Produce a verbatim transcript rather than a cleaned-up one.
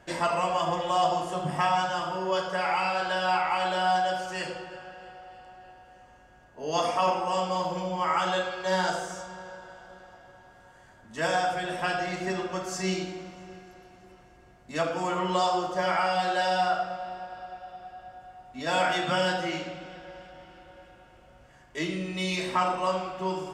حرمه الله سبحانه وتعالى على نفسه وحرمه على الناس. جاء في الحديث القدسي يقول الله تعالى: يا عبادي إني حرمت